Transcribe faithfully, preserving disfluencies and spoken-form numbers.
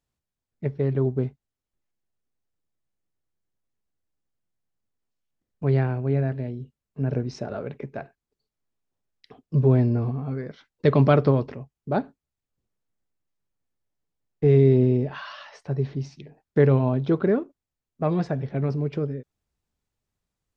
F L V. Voy a, voy a darle ahí una revisada a ver qué tal. Bueno, a ver, te comparto otro, ¿va? Eh, ah, está difícil, pero yo creo, vamos a alejarnos mucho de,